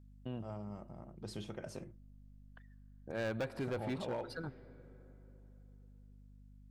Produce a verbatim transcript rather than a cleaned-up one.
مم. آه بس مش فاكر اسامي. باك تو ذا هو- فيوتشر هو- مثلا.